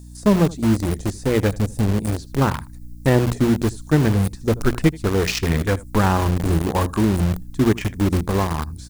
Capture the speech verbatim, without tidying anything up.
so much easier to say that a thing is black than to discriminate the particular shade of brown, blue, or green to which it really belongs.